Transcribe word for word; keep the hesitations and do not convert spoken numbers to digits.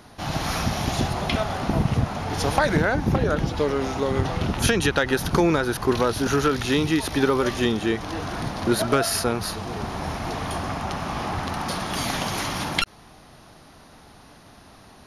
Co, fajny, he? Fajny na torze żużlowym. Wszędzie tak jest, koło nas jest kurwa, żużel gdzie indziej, speedrower gdzie indziej. To jest bez sensu.